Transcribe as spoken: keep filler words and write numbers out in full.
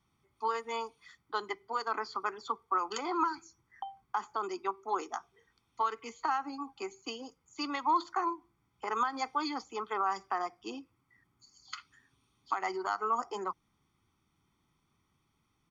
pueden, donde puedo resolver sus problemas hasta donde yo pueda, porque saben que si, si me buscan, Germania Cuello siempre va a estar aquí para ayudarlos en los